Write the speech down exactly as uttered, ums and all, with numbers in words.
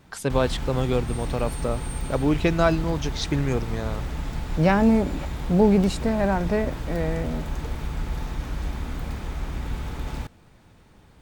Kısa bir açıklama gördüm o tarafta. Ya bu ülkenin hali ne olacak hiç bilmiyorum ya. Yani bu gidişte herhalde e,